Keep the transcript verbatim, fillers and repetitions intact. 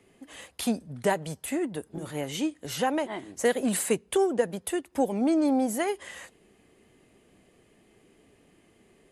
qui, d'habitude, ne réagit jamais. C'est-à-dire qu'il fait tout, d'habitude, pour minimiser